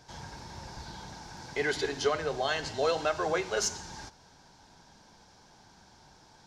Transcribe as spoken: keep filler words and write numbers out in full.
Interested in joining the Lions loyal member waitlist?